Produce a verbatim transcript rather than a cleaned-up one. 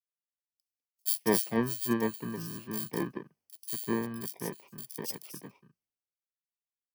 So at times he lived in the museum building, preparing the collection for exhibition.